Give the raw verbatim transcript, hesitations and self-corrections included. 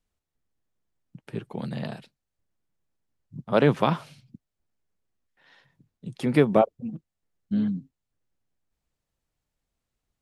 फिर कौन है यार? अरे वाह। क्योंकि बात। हम्म।